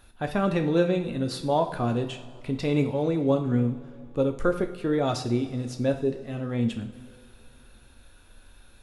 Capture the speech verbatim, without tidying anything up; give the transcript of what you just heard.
I found him living in a small cottage containing only one room, but a perfect curiosity in its method and arrangement.